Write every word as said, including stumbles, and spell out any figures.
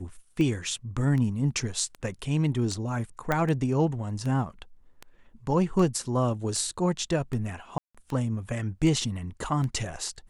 fierce, burning interest that came into his life crowded the old ones out. Boyhood's love was scorched up in that hot flame of ambition and contest.